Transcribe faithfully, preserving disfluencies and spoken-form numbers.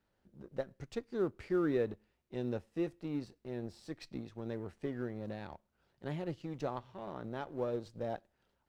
th that particular period in the fifties and sixties when they were figuring it out. And I had a huge aha, and that was that